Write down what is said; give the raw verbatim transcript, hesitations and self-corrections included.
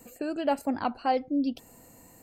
Vögel davon abhalten, die